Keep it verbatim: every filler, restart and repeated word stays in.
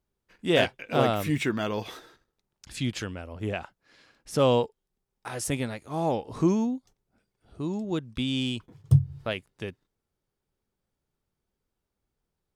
Yeah. Like, like um, future metal. Future metal, yeah. So I was thinking like, oh, who who would be like the